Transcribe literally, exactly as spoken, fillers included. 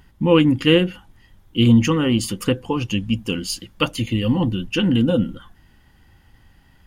Maureen Cleave est une journaliste très proche des Beatles et particulièrement de John Lennon.